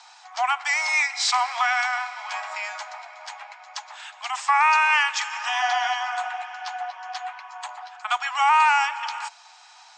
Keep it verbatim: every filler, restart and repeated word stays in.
Wanna be somewhere with you. Gonna find you there. And I'll be right